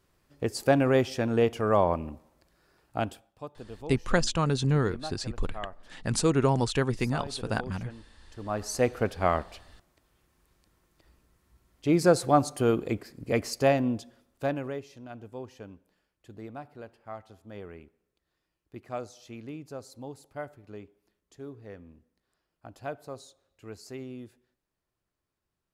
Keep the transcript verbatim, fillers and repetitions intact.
its veneration later on, and put the devotion. They pressed on his nerves, as he put it, and so did almost everything else, for that matter. To my Sacred Heart. Jesus wants to ex extend veneration and devotion to the Immaculate Heart of Mary, because she leads us most perfectly to him and helps us to receive